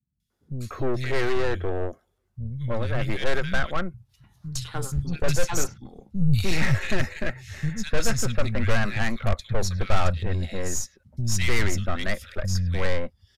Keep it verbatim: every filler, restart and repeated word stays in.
cool period, or what was it? Have you heard of that one? Tell us more. So this is, so this is something Graham Hancock talks about in his series on Netflix, where